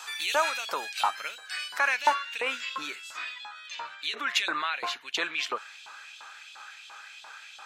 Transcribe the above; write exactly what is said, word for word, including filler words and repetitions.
Era odată o capră care avea trei iezi. Iedul cel mare și cu cel mijlociu